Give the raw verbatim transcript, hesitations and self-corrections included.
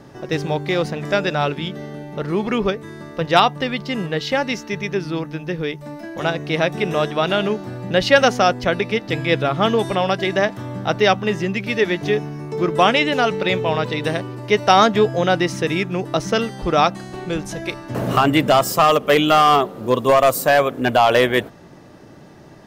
ਅਤੇ ਇਸ ਮੌਕੇ ਉਹ ਸੰਗਤਾਂ ਦੇ ਨਾਲ ਵੀ रूबरू होए। पंजाब दे विच नशियां दी स्थिति ते जोर दिंदे होए उन्हां कहा कि नौजवानां नूं नशियां दा साथ छड्ड के चंगे राहां नूं अपनाउणा चाहीदा है अते अपनी जिंदगी दे विच गुरबाणी दे नाल प्रेम पाउणा चाहीदा है कि तां जो उन्हां दे शरीर नूं असल खुराक मिल सके। हाँ जी, दस साल पहलां गुरुद्वारा साहिब नडाले विच